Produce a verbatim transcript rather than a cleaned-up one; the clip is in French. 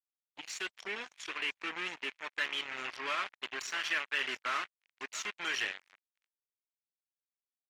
Il se trouve sur les communes des Pontamines-Montjoie et de Saint-Gervais-les-Bains, au-dessus de Megève.